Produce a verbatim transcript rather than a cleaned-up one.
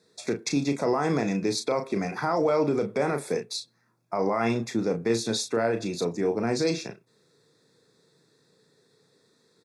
strategic alignment in this document. How well do the benefits align to the business strategies of the organization?